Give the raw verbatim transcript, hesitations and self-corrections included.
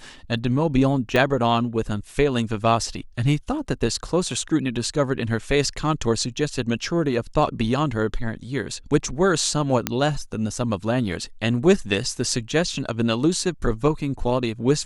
and de Maubuon jabbered on with unfailing vivacity, and he thought that this closer scrutiny discovered in her face contour suggested maturity of thought beyond her apparent years, which were somewhat less than the sum of Lanyard's, and with this the suggestion of an elusive, provoking quality of wistful